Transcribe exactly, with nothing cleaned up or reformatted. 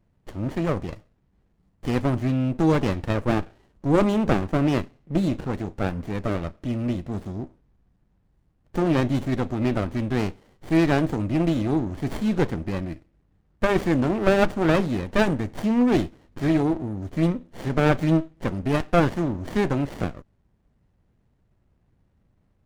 城市要点。解放军多点开花，国民党方面立刻就感觉到了兵力不足。中原地区的国民党军队虽然总兵力有五十七个整编旅，但是能拉出来野战的精锐只有五军、十八军、整编二十五师等少。